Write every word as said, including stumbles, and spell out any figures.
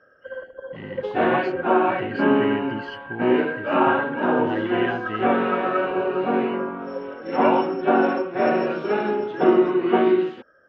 Eh, ¿sabes? Este disco está la idea de